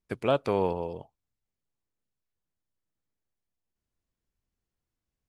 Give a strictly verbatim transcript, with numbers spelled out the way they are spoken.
de plato.